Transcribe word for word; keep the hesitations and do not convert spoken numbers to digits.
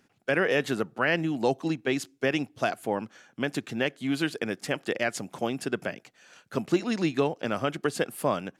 BettorEdge is a brand new locally based betting platform meant to connect users and attempt to add some coin to the bank. Completely legal and one hundred percent fun,